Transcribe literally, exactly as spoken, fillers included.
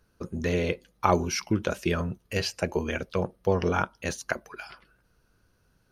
de auscultación está cubierto por la escápula.